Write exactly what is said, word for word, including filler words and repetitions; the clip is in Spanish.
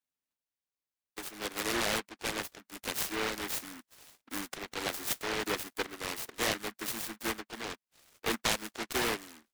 se me olvidó la época de las complicaciones y, y creo que las historias y términos. Realmente sí sintiendo como el pánico que,